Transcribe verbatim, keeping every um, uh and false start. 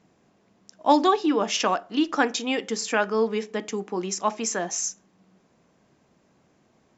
Although he was shot, Lee continued to struggle with the two police officers.